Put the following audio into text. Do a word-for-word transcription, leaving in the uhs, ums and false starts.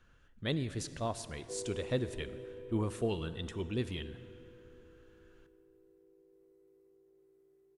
Many of his classmates stood ahead of him who have fallen into oblivion.